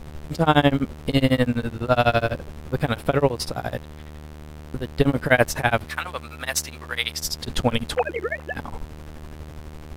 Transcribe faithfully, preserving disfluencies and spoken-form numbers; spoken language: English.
Sometime in the, the kind of federal side, the Democrats have kind of a messy race to twenty twenty right now.